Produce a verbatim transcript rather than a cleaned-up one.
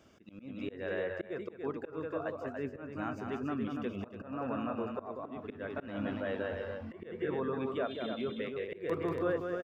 में दिया जा रहा है। ठीक है, तो कोड का दोस्तों अच्छे से देखना, ध्यान से देखना, मिस्टेक मत करना, वरना दोस्तों आपको फ्री डाटा नहीं मिल पाएगा। ठीक है, फिर बोलोगे कि आपकी वीडियो फेक है। ठीक है दोस्तों